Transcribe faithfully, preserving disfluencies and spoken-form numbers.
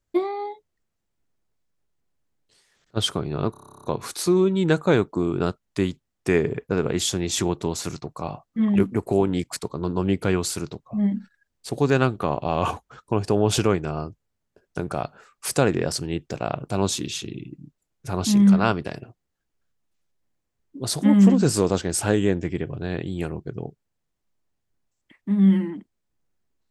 えー、確かにな。なんか普通に仲良くなっていって、例えば一緒に仕事をするとか、旅、うん、旅行に行くとかの、飲み会をするとか、うん、そこでなんか、あーこの人面白いな。なんか、二人で遊びに行ったら楽しいし、楽しいかな、うん、みたいな。まあ、そこのプロセうん、スを確かに再現できればね、いいんやろうけど。うん。